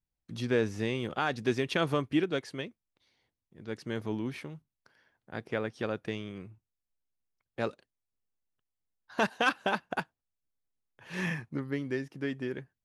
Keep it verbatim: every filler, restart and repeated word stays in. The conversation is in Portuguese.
De desenho. Ah, de desenho tinha a Vampira do X-Men, do X-Men Evolution. Aquela que ela tem. Ela... Do Ben dez, que doideira.